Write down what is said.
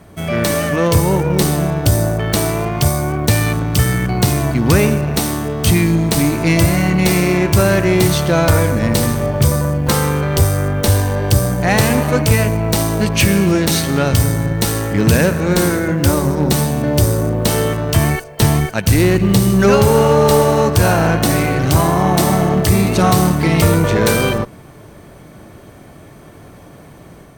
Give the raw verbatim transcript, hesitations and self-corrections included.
You wait to be anybody's darling and forget the truest love you'll ever know. I didn't know God made honky-tonk angels.